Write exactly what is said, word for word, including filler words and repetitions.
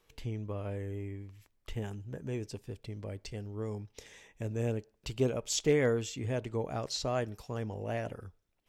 fifteen by ten, maybe it's a fifteen by ten room, and then to get upstairs you had to go outside and climb a ladder.